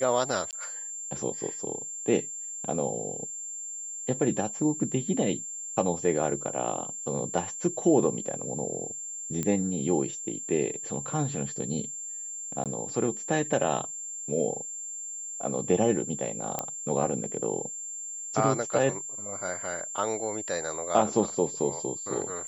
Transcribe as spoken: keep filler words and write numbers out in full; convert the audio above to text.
側な。そうそうそう。で、あの、やっぱり脱獄できない可能性があるから、その脱出コードみたいなものを事前に用意していて、その看守の人に、あの、それを伝えたら、もう、あの、出られるみたいなのがあるんだけど、それああ、をなんか伝え、その、うんはいはい。暗号みたいなのがああ、るんだ。そうそうそうそうそう。うんうん